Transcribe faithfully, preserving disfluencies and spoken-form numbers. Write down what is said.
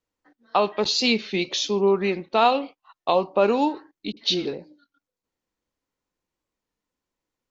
Al Pacífic sud-oriental: el Perú i Xile.